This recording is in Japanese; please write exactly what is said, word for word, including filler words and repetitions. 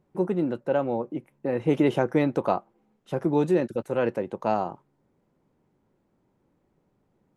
外国人だったらもうい平気でひゃくえんとかひゃくごじゅうえんとか取られたりとか。